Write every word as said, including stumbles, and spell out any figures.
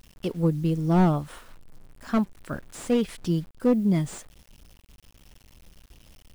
it would be love, comfort, safety, goodness.